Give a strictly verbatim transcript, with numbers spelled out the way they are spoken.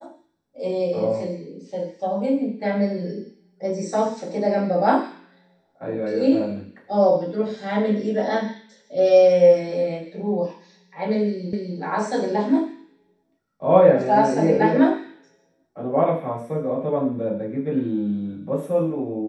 إيه، في اه. ال- في الطاجن بتعمل. ادي صف كده جنب بعض. ايوه ايوه اوكي. فاهمك. اه بتروح عامل ايه بقى؟ إيه تروح عامل عصج اللحمه. اه عرفت يعني انا عصج ايه ايه اللحمه؟ انا بعرف اعصجها اه طبعا، ب- بجيب البصل